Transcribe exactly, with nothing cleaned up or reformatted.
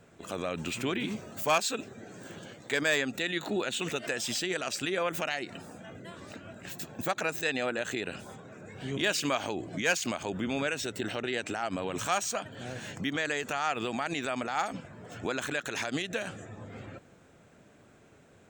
قضاء الدستوري فاصل كما يمتلك السلطة التأسيسية الأصلية والفرعية. الفقرة الثانية والأخيرة يسمح يسمح بممارسة الحريات العامة والخاصة بما لا يتعارض مع النظام العام والأخلاق الحميدة